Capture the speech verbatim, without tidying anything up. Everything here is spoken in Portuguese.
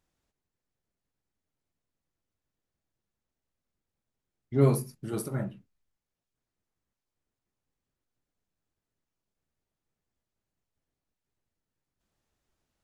Justo, justamente.